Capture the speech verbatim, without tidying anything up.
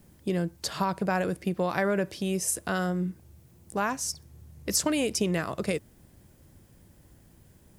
you know, talk about it with people. I wrote a piece um, last, it's twenty eighteen now. Okay.